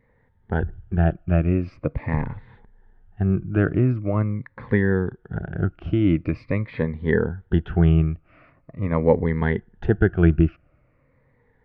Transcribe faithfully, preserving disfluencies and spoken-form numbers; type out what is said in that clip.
but that that is the path. And there is one clear uh, key distinction here between, you know, what we might typically be